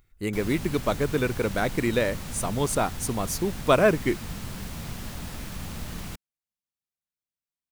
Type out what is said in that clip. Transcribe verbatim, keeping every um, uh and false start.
எங்க வீட்டுக்கு பக்கத்துல இருக்கிற பேக்கரில சமோசா சும்மா சூப்பரா இருக்கு.